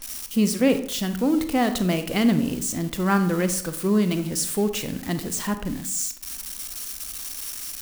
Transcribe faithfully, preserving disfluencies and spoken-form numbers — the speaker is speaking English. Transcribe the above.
He's rich and won't care to make enemies and to run the risk of ruining his fortune and his happiness.